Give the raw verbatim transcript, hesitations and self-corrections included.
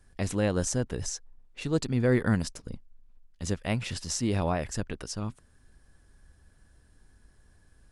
As Layla said this, she looked at me very earnestly, as if anxious to see how I accepted this offer.